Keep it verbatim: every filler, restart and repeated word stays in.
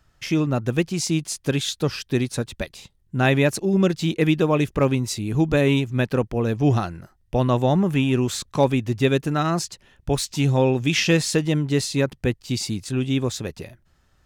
šil na dvetisíctristoštyridsaťpäť. Najviac úmrtí evidovali v provincii Hubei v metropole Wuhan. Ponovom vírus covid devätnásť postihol vyše sedemdesiatpäť tisíc ľudí vo svete.